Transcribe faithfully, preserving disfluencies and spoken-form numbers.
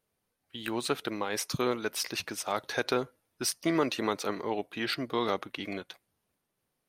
Wie Joseph de Maistre letztlich gesagt hätte, ist niemand jemals einem europäischen Bürger begegnet.